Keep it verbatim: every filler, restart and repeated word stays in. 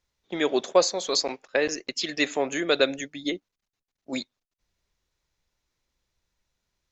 Numéro trois cent soixante-treize est-il défendu, madame Dubié ? Oui.